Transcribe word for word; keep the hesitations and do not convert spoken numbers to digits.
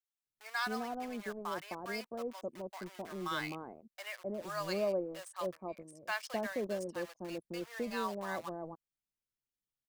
You're not, You're only, not giving only giving your body, your body a break, but most importantly, your mind. mind. And it, and it really, really is helping, is helping me, especially, especially during this time of me figuring out where I want